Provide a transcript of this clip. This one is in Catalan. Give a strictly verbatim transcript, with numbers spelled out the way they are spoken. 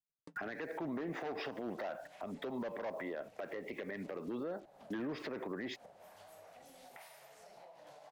En aquest convent fou sepultat, amb tomba pròpia patèticament perduda, l'il·lustre cronista